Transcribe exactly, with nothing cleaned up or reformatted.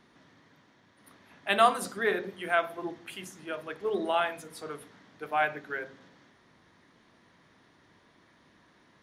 And on this grid, you have little pieces, you have like little lines that sort of divide the grid.